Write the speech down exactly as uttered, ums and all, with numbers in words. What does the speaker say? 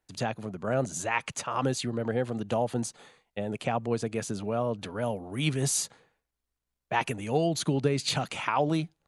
tackle from the Browns. Zach Thomas, you remember him from the Dolphins and the Cowboys, I guess, as well. Darrelle Revis. Back in the old school days, Chuck Howley